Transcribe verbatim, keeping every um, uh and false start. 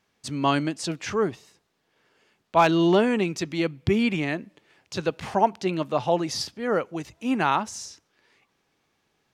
moments of truth. By learning to be obedient to the prompting of the Holy Spirit within us